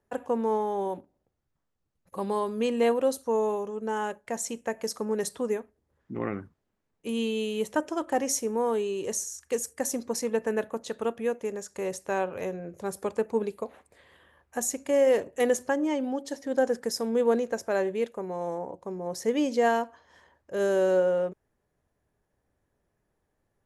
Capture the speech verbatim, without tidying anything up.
como, como mil euros por una casita que es como un estudio. Órale. Y está todo carísimo y es que es casi imposible tener coche propio, tienes que estar en transporte público. Así que en España hay muchas ciudades que son muy bonitas para vivir, como, como Sevilla, eh,